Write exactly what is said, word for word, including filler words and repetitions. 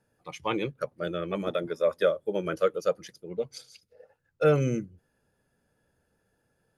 nach Spanien. Habe meiner Mama dann gesagt: „Ja, hol mal mein Zeugnis ab und schick's mir rüber.“ Ähm